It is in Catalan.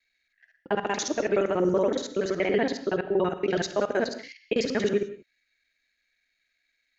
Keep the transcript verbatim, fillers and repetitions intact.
A la part superior del dors, les venes, la cua i les potes és més